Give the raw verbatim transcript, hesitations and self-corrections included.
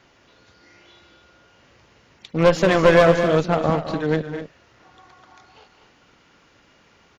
Unless anybody else knows how to do it.